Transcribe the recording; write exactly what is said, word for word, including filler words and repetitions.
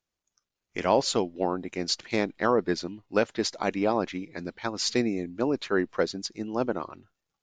It also warned against pan-Arabism, leftist ideology and the Palestinian military presence in Lebanon.